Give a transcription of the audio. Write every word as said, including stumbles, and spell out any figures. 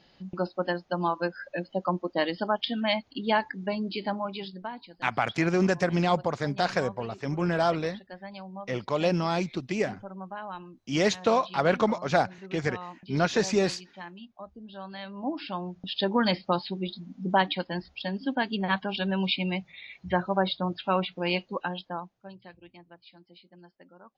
gospodarstw domowych w te komputery. Zobaczymy, jak będzie ta młodzież dbać o to. A partir de un determinado porcentaje de población vulnerable, el cole no hay tu tía. Y esto, a ver cómo, o sea, quiero decir, no sé si es... O tym, że one muszą w szczególny sposób dbać o ten sprzęt, z uwagi na to, że my musimy zachować tą trwałość projektu aż do końca grudnia dwa tysiące siedemnastego roku.